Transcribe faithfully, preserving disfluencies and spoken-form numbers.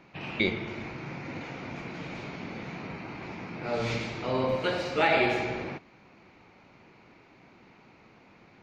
Okay. Um, our first slide is